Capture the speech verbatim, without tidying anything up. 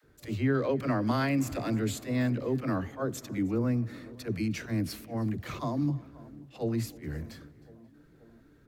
To hear, open our minds, to understand, open our hearts, to be willing to be transformed. Come, Holy Spirit.